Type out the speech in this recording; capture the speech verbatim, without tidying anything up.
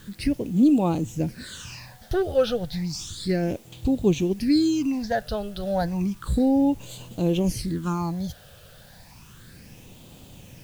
Culture nîmoise. Pour aujourd'hui, euh, pour aujourd'hui, nous attendons à nos micros euh, Jean-Sylvain